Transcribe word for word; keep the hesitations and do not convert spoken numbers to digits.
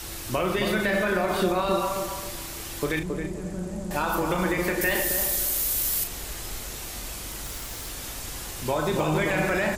बरुदेश्वर temple Lord Shiva आप photo में देख सकते हैं, बहुत ही भव्य टेम्पल है।